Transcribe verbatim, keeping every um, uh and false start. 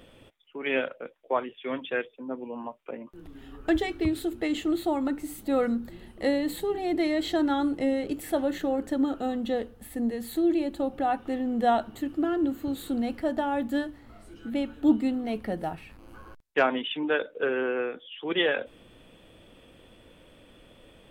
Suriye koalisyon içerisinde bulunmaktayım. Öncelikle Yusuf Bey şunu sormak istiyorum. Ee, Suriye'de yaşanan e, iç savaş ortamı öncesinde Suriye topraklarında Türkmen nüfusu ne kadardı ve bugün ne kadar? Yani şimdi e, Suriye